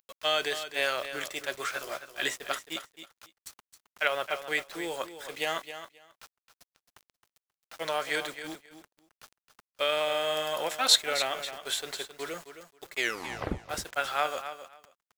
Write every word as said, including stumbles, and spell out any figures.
un d'espère multite à gauche à droite. Allez, c'est parti. Alors, on n'a pas le premier tour. Très bien. Prendra vieux, du coup. Euh, on va faire ce qu'il a là. Si on peut stun, c'est cool. Ok. Ah, c'est pas grave.